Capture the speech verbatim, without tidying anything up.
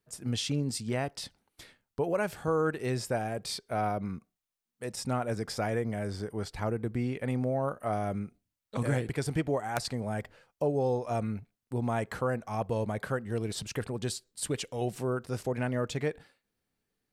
machines yet. But what I've heard is that um, it's not as exciting as it was touted to be anymore. Um, oh, great. Because some people were asking like, oh, well, um, will my current Abo, my current yearly subscription will just switch over to the forty-nine euro ticket?